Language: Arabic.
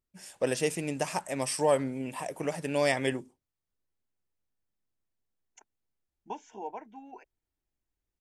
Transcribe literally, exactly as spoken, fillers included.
ولا شايف ان ده حق مشروع من حق كل واحد ان هو يعمله؟ بص هو برضو